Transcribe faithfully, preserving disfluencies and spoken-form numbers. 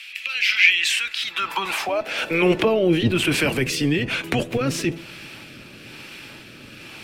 Pas juger ceux qui, de bonne foi, n'ont pas envie de se faire vacciner. Pourquoi c'est